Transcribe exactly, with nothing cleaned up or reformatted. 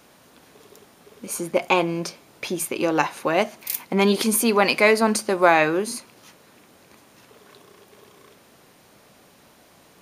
This is the end piece that you're left with. And then you can see when it goes onto the rose,